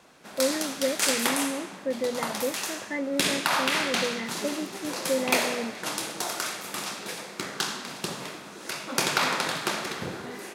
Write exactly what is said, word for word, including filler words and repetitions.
On nous est le ministre de la décentralisation et de la politique de la ville.